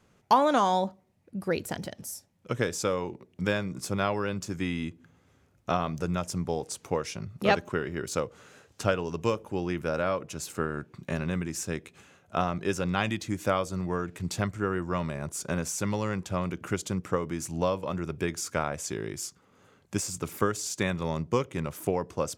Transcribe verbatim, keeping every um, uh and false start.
All in all, great sentence. Okay, so then, so now we're into the um, the nuts and bolts portion yep. of the query here. So title of the book, we'll leave that out just for anonymity's sake, um, is a ninety-two thousand word contemporary romance and is similar in tone to Kristen Proby's Love Under the Big Sky series. This is the first standalone book in a four-plus